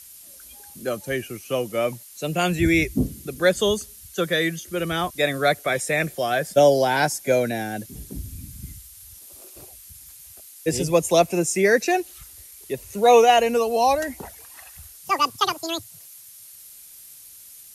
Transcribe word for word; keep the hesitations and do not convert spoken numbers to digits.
That taste was so good. Sometimes you eat the bristles. It's okay, you just spit them out. Getting wrecked by sand flies. The last gonad. This is what's left of the sea urchin. You throw that into the water. So good. Check out the scenery.